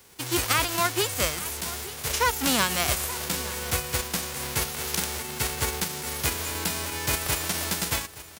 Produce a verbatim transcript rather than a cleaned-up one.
Keep adding more pieces. Trust me on this.